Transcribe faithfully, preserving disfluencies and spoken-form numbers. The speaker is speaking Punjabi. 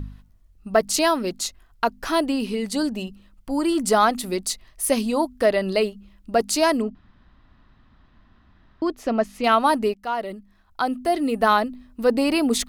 ਬੱਚਿਆਂ ਵਿੱਚ ਅੱਖਾਂ ਦੀ ਹਿਲਜੁਲ ਦੀ ਪੂਰੀ ਜਾਂਚ ਵਿੱਚ ਸਹਿਯੋਗ ਕਰਨ ਲਈ ਬੱਚਿਆਂ ਨੂੰ ਸਮੱਸਿਆਵਾਂ ਦੇ ਕਾਰਨ ਅੰਤਰ ਨਿਦਾਨ ਵਧੇਰੇ ਮੁਸ਼ਕਲ